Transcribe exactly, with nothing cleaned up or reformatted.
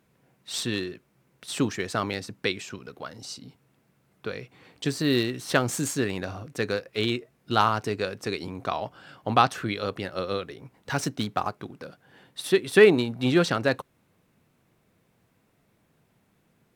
是数学上面是倍数的关系。对，就是像四四零的这个 A 拉这个这个音高，我们把它除以二变二二零，它是低八度的，所以所以你你就想在